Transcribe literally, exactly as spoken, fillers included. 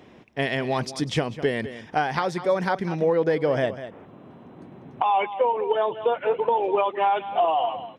and, and wants to jump in. Uh, how's it going? Happy Memorial Day. Go ahead. Uh, it's going well. It's going well, guys. Uh,